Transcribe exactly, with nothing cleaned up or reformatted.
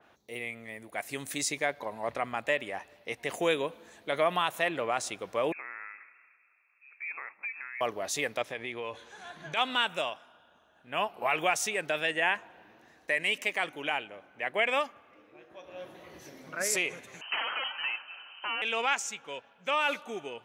en educación física con otras materias este juego, lo que vamos a hacer es lo básico, pues un... o algo así, entonces digo, dos más dos, ¿no? O algo así, entonces ya tenéis que calcularlo, ¿de acuerdo? Sí. En lo básico, dos al cubo.